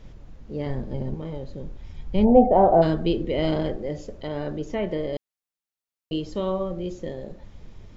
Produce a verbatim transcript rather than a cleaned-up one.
Yeah, yeah, mine also. Then next out, uh, be, be, uh, there's, uh, beside the we saw this uh,